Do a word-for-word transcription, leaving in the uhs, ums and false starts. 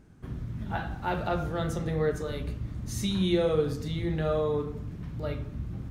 I, I've, I've run something where it's like, C E Os, do you know, like,